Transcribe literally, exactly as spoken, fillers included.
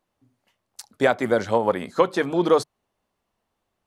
piaty verš hovorí, choďte v múdrosti